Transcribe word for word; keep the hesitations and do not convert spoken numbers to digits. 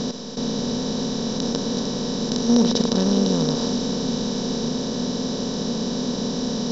мультик про миньонов